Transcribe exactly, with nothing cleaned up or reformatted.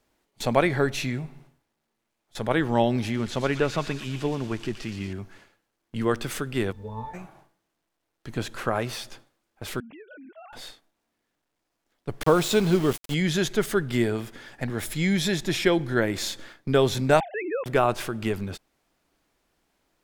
somebody hurts you, somebody wrongs you, and somebody does something evil and wicked to you, you are to forgive. Why? Because Christ has forgiven us. The person who refuses to forgive and refuses to show grace knows nothing of God's forgiveness.